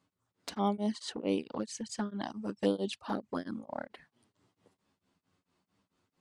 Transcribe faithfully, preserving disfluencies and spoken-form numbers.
Thomas Waite was the son of a village pub landlord.